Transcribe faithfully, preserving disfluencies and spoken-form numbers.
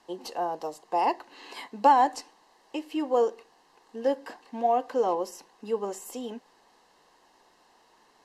uh, dust bag. But if you will look more close, you will see